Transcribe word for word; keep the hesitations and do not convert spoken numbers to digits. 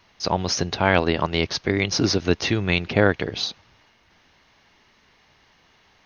almost entirely on the experiences of the two main characters.